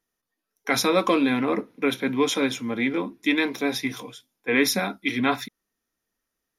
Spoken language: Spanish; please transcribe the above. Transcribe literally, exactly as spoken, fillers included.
Casado con Leonor, respetuosa de su marido, tienen tres hijos: Teresa, Ignacio y María.